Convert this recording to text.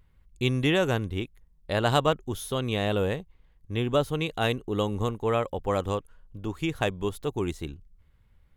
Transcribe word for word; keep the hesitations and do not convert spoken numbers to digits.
ইন্দিৰা গান্ধীক এলাহাবাদ উচ্চ ন্যায়ালয়ে নিৰ্বাচনী আইন উলংঘন কৰাৰ অপৰাধত দোষী সাব্যস্ত কৰিছিল।